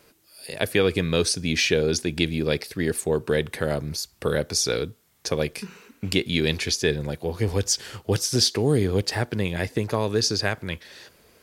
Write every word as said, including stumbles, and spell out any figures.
I feel like in most of these shows, they give you like three or four breadcrumbs per episode to like get you interested in like, well, okay, what's, what's the story? What's happening? I think all this is happening.